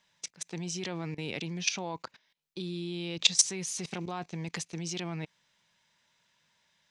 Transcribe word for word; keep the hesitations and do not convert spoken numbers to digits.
кастомизированный ремешок и часы с циферблатами кастомизированные